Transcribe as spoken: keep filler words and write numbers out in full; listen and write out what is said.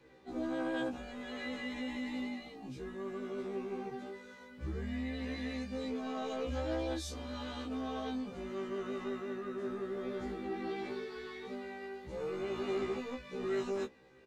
An angel breathing a lesson on her, with a